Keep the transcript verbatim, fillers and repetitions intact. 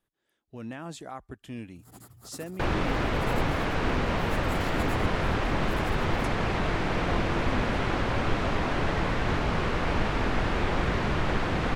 Well, now's your opportunity. Send me